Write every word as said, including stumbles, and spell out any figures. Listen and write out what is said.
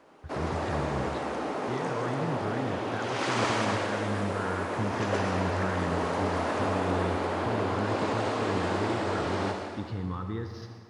Became obvious